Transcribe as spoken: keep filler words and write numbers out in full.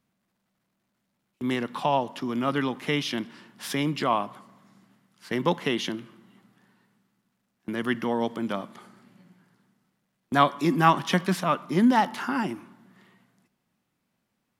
He made a call to another location, same job, same vocation, and every door opened up. Now, in, now check this out. In that time,